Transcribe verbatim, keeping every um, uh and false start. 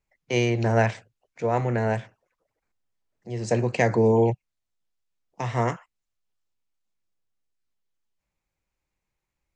Eh, nadar. Yo amo nadar. Y eso es algo que hago. Ajá.